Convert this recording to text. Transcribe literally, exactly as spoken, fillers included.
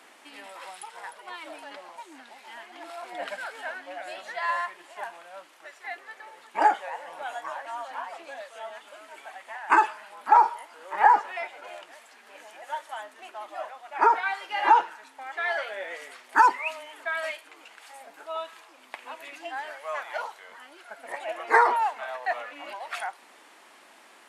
Charlie, get up! Charlie! Charlie! Well,